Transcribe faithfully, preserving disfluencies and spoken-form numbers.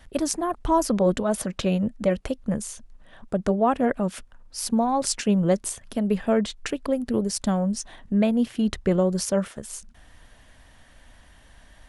It is not possible to ascertain their thickness, but the water of small streamlets can be heard trickling through the stones many feet below the surface.